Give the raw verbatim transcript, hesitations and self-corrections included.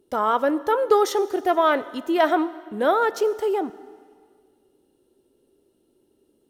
तावन्तं दोषं कृतवान् इति अहं न अचिन्तयम्।